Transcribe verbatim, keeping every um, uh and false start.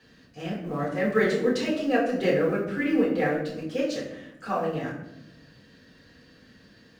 Aunt Martha and Bridget were taking up the dinner when Prudy went down into the kitchen, calling out,